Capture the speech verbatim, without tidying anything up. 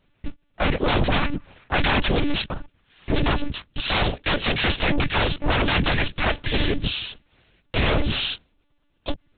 But at one time, I got to whisper, and it's interesting because one of my pet peeves is